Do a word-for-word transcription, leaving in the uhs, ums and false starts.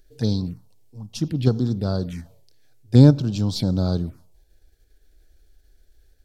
tem um tipo de habilidade dentro de um cenário